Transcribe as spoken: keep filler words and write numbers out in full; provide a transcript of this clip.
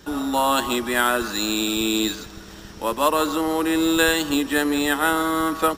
الله بعزيز وبرزوا لله جميعا